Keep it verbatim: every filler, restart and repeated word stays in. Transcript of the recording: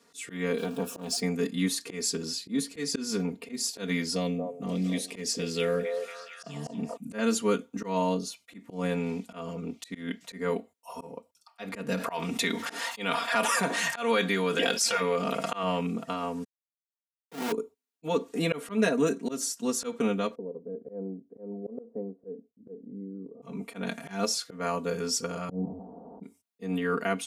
Sri, I've definitely seen that use cases, use cases and case studies on, on use cases are, um, that is what draws people in um, to, to go, oh, I've got that problem too. You know, how do, how do I deal with it? So, uh, um, um, well, you know, from that, let, let's let's open it up a little bit. And and one of the things that, that you um, kind of ask about is uh, in your abstract